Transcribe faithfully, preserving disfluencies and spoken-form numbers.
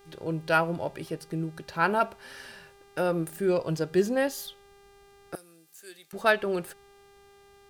und darum, ob ich jetzt genug getan habe ähm, für unser Business, ähm, für die Buchhaltung und für